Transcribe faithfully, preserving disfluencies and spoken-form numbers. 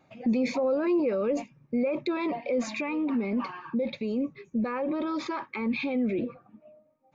The following years led to an estrangement between Barbarossa and Henry.